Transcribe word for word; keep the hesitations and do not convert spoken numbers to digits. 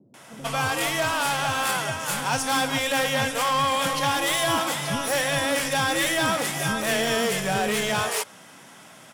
Maria, Ascabila, no, Charia, hey, Daria, hey, Daria.